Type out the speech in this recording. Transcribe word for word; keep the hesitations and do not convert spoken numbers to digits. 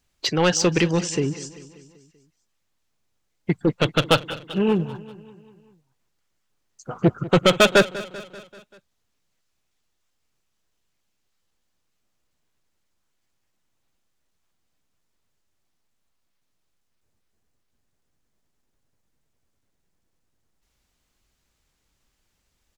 Não é sobre vocês.